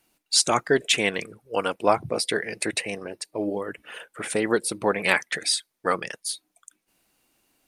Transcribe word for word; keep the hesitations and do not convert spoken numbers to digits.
Stockard Channing won a Blockbuster Entertainment Award for Favorite Supporting Actress, Romance.